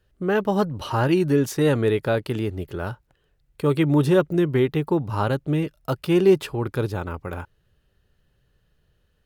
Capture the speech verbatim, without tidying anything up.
मैं बहुत भारी दिल से अमेरिका के लिए निकला क्योंकि मुझे अपने बेटे को भारत में अकेले छोड़ कर जाना पड़ा।